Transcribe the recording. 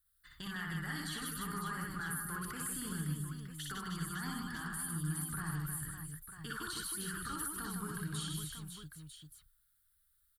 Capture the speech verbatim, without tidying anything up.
Иногда чувства бывают настолько сильными, что мы не знаем, как с ними справиться. И хочется их просто выключить.